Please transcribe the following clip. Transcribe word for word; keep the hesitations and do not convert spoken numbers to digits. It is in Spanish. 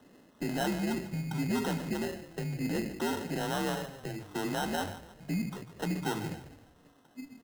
Finalmente, incluyó canciones en directo grabadas en Solana, Texas, California.